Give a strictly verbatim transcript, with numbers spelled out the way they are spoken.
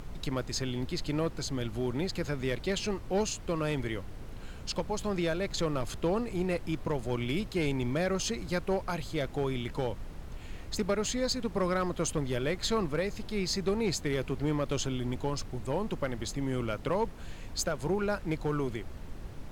κύμα της ελληνικής κοινότητας της Μελβούρνης και θα διαρκέσουν ως τον Νοέμβριο. Σκοπός των διαλέξεων αυτών είναι η προβολή και η ενημέρωση για το αρχαιακό υλικό. Στην παρουσίαση του προγράμματος των διαλέξεων βρέθηκε η συντονίστρια του Τμήματος Ελληνικών Σπουδών του Πανεπιστημίου Λατρόμπ, Σταυρούλα Νικολούδη.